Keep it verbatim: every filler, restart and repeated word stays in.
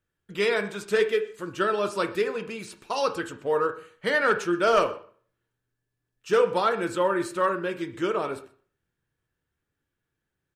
Again, just take it from journalists like Daily Beast politics reporter Hannah Trudeau. Joe Biden has already started making good on his